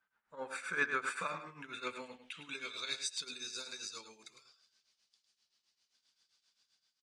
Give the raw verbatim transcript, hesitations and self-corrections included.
En fait de femme, nous avons tous les restes les uns les autres.